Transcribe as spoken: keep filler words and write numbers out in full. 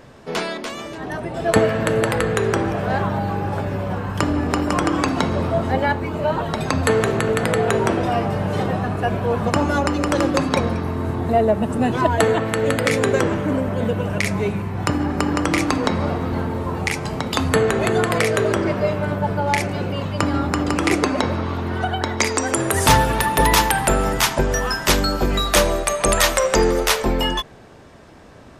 Hanapin mo na po. Hanapin ko? Baka makarating ka na doon. Lalabas na siya. Punta pa ng R J. Ito ko yung check ko yung mga katawan niya, baby niya.